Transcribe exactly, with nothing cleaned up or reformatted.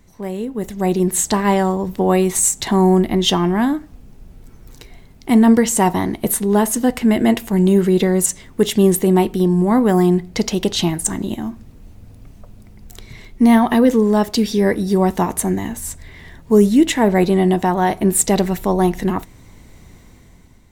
Play with writing style, voice, tone, and genre. And number seven, it's less of a commitment for new readers, which means they might be more willing to take a chance on you. Now, I would love to hear your thoughts on this. Will you try writing a novella instead of a full-length novel?